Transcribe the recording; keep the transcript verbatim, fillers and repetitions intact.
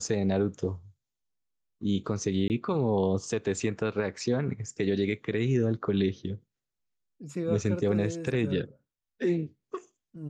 de Naruto y conseguí como setecientas reacciones que yo llegué creído al colegio. Sí, me Me sentía acuerdo una de esto. estrella. Sí. Mm.